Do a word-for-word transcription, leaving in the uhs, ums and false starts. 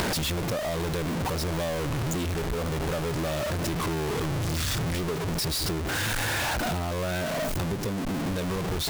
života a lidem ukazoval výhry, prohry, pravidla, etiku, životní cestu, ale aby to nebylo prostě